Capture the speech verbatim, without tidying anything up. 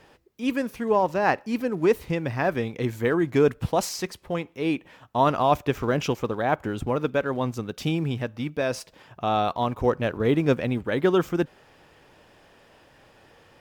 even through all that, even with him having a very good plus six point eight on-off differential for the Raptors, one of the better ones on the team, he had the best uh, on-court net rating of any regular for the